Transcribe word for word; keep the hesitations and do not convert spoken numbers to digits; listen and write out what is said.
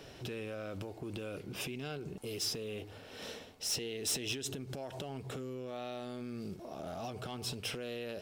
de euh, beaucoup de finales et c'est c'est c'est juste important que euh, on concentre